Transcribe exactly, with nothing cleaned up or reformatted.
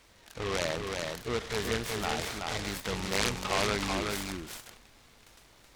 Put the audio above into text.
Red represents life and is the main color used.